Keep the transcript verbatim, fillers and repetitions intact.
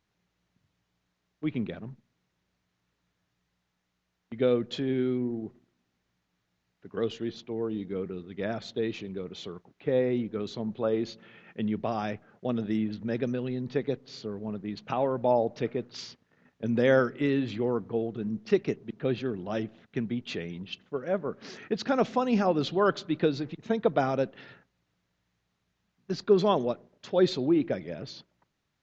We can get them. You go to the grocery store, you go to the gas station, go to Circle K, you go someplace, and you buy one of these Mega Million tickets or one of these Powerball tickets, and there is your golden ticket because your life can be changed forever. It's kind of funny how this works because if you think about it, this goes on, what, twice a week, I guess.